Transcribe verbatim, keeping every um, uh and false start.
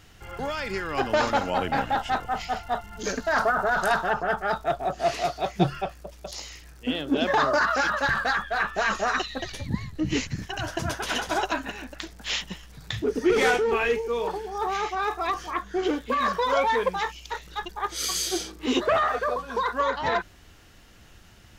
Right here on the Lauren and Wally Morning Show. Damn, that broke. We got Michael. He's broken. Michael is broken.